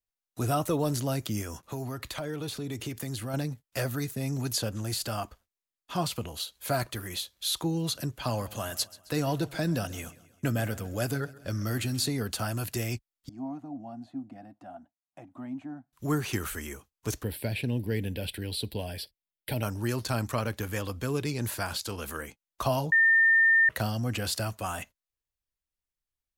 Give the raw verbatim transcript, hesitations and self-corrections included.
Without the ones like you, who work tirelessly to keep things running, everything would suddenly stop. Hospitals, factories, schools, and power plants, they all depend on you. No matter the weather, emergency, or time of day, you're the ones who get it done. At Grainger, we're here for you with professional-grade industrial supplies. Count on real-time product availability and fast delivery. Call, com, or just stop by.